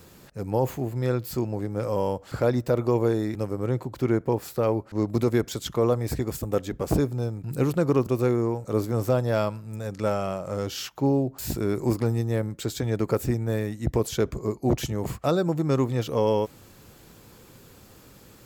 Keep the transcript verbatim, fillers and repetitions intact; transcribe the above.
mofu w Mielcu, mówimy o hali targowej w Nowym Rynku, który powstał w budowie przedszkola miejskiego w standardzie pasywnym, różnego rodzaju rozwiązania dla szkół z uwzględnieniem przestrzeni edukacyjnej i potrzeb uczniów, ale mówimy również o